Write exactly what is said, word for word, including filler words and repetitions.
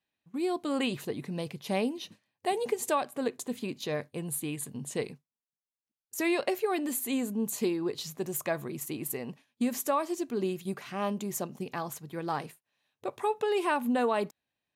real belief that you can make a change, then you can start to look to the future in season two. So if you're in the season two, which is the discovery season, you have started to believe you can do something else with your life, but probably have no idea